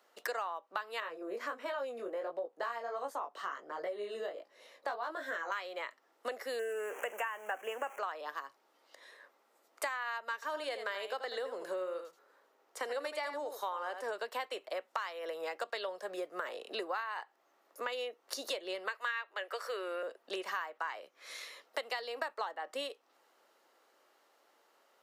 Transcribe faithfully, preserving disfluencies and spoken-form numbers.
กรอบบางอย่างอยู่ที่ทำให้เรายังอยู่ในระบบได้แล้วเราก็สอบผ่านมาได้เรื่อยๆแต่ว่ามหาลัยเนี่ยมันคือเป็นการแบบเลี้ยงแบบปล่อยอะค่ะจะมาเข้าเรียนไหมก็เป็นเรื่องของเธอฉันก็ไม่แจ้งผู้ปกครองแล้วเธอก็แค่ติด F ไปอะไรเงี้ยก็ไปลงทะเบียนใหม่หรือว่าไม่ขี้เกียจเรียนมากๆมันก็คือรีไทร์ไปเป็นการเลี้ยงแบบปล่อยแบบที่